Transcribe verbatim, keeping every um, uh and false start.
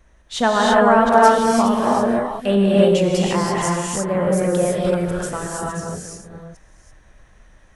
Shall I arrive to you, Father? Amy ventured to ask, when there was again perfect silence.